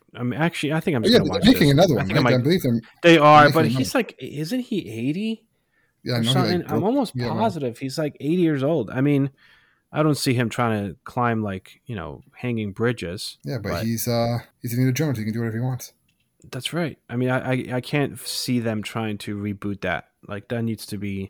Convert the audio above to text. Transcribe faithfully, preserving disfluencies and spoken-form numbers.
I mean, actually, I think I'm just yeah, gonna watch making this. another one. I, think right? I, might, I believe them. They are, but he's like, isn't he eighty? Yeah, I know like I'm almost yeah, positive he's like eighty years old. I mean, I don't see him trying to climb like you know hanging bridges. Yeah, but, but he's uh he's Indiana Jones. He can do whatever he wants. That's right. I mean, I, I I can't see them trying to reboot that. Like that needs to be